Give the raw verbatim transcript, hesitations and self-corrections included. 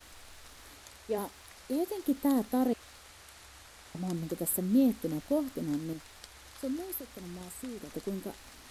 Ja jotenkin tämä tarina, mä oon niin tässä miettinyt ja pohtinut, niin se on muistuttanut mua siitä, että kuinka